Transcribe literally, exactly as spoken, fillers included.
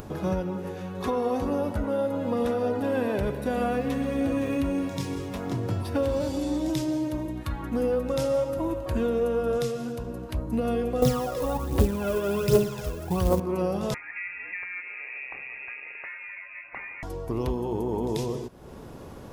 ขอรักนั้นมาแนบใจฉันเมื่อมาพบเธอได้มาพบเจอความรักโปรด